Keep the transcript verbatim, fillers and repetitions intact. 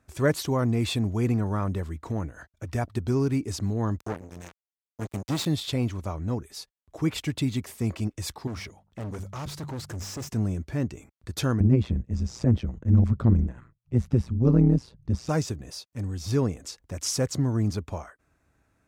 threats to our nation waiting around every corner, adaptability is more important than ever. When conditions change without notice, quick strategic thinking is crucial. And with obstacles consistently impending, determination is essential in overcoming them. It's this willingness, decisiveness, and resilience that sets Marines apart.